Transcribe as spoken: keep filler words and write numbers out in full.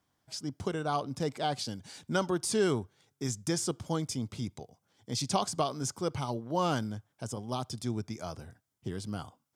actually put it out and take action. Number two is disappointing people. And she talks about in this clip how one has a lot to do with the other. Here's Mel.